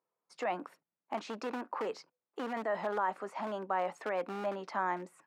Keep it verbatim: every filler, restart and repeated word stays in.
strength, and she didn't quit, even though her life was hanging by a thread many times.